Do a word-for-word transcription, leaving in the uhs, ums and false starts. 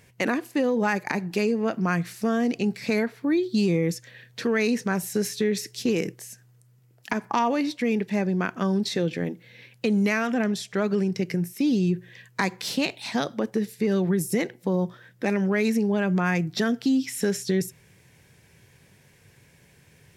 And I feel like I gave up my fun and carefree years to raise my sister's kids. I've always dreamed of having my own children. And now that I'm struggling to conceive, I can't help but to feel resentful that I'm raising one of my junky sisters.